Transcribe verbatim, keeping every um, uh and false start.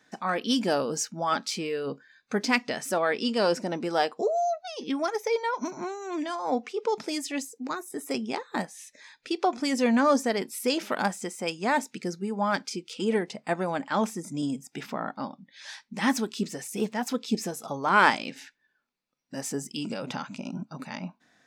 our egos want to protect us. So our ego is going to be like, ooh, wait, you want to say no? Mm-mm, no. People pleaser wants to say yes. People pleaser knows that it's safe for us to say yes because we want to cater to everyone else's needs before our own. That's what keeps us safe. That's what keeps us alive. This is ego talking, okay?